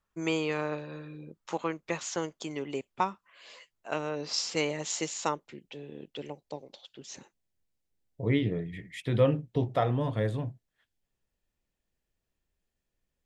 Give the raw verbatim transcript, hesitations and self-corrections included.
Mais heu, pour une personne qui ne l'est pas, heu, c'est assez simple de de l'entendre tout ça. Oui, heu, je je te donne totalement raison.